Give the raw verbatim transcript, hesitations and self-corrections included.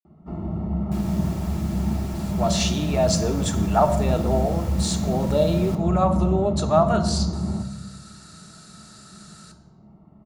Was she as those who love their lords, or they who love the lords of others?